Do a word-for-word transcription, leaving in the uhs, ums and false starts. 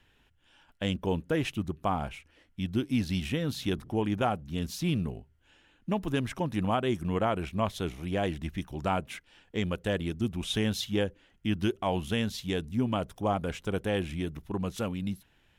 Em contexto de paz e de exigência de qualidade de ensino, não podemos continuar a ignorar as nossas reais dificuldades em matéria de docência e de ausência de uma adequada estratégia de formação inicial.